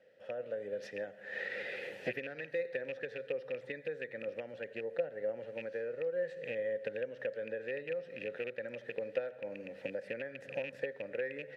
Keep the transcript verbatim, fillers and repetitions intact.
La diversidad. Y finalmente tenemos que ser todos conscientes de que nos vamos a equivocar, de que vamos a cometer errores, eh, tendremos que aprender de ellos y yo creo que tenemos que contar con Fundación ONCE, con REDI.